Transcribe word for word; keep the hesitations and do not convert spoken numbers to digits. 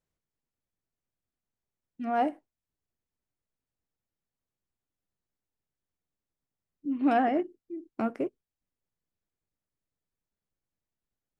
Ouais, ouais, ok.